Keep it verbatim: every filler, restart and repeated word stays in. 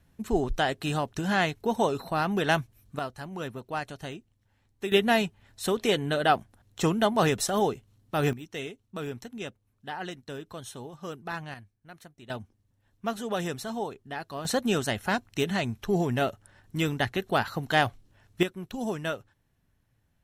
Chính phủ tại kỳ họp thứ hai Quốc hội khóa mười lăm vào tháng mười vừa qua cho thấy, tính đến nay, số tiền nợ đọng, trốn đóng bảo hiểm xã hội, bảo hiểm y tế, bảo hiểm thất nghiệp đã lên tới con số hơn ba nghìn năm trăm tỷ đồng. Mặc dù bảo hiểm xã hội đã có rất nhiều giải pháp tiến hành thu hồi nợ, nhưng đạt kết quả không cao. Việc thu hồi nợ